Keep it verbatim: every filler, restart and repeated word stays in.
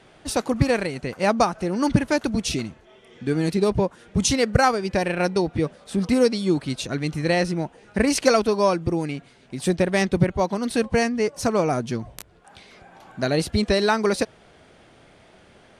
Adesso a colpire a rete e a battere un non perfetto Puccini. Due minuti dopo Puccini è bravo a evitare il raddoppio sul tiro di Jukic. Al ventitreesimo rischia l'autogol Bruni. Il suo intervento per poco non sorprende Salvolaggio. Dalla respinta dell'angolo si